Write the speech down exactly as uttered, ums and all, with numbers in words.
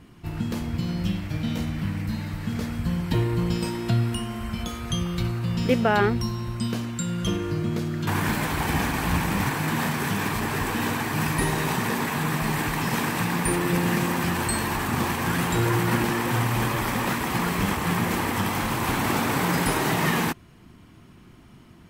Diba?